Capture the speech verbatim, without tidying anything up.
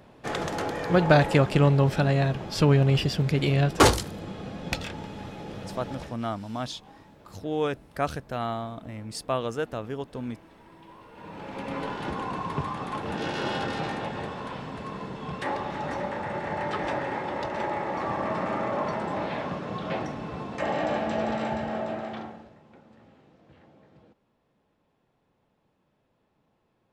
Vagy bárki, aki London fele jár, szóljon és iszunk egy élt. צפת מכונה, ממש קחו את, קח את המספר הזה, תעביר אותו מ...